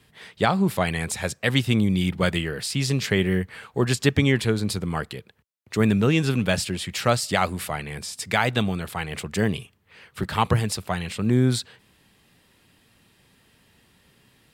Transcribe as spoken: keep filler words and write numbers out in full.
Yahoo Finance has everything you need, whether you're a seasoned trader or just dipping your toes into the market. Join the millions of investors who trust Yahoo Finance to guide them on their financial journey. For comprehensive financial news,